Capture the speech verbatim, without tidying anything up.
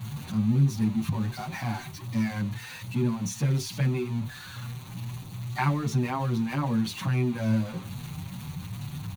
on Wednesday before it got hacked. And, you know, instead of spending hours and hours and hours trying to